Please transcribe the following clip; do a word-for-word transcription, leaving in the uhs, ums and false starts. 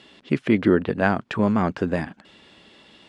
He figured it out to amount to that.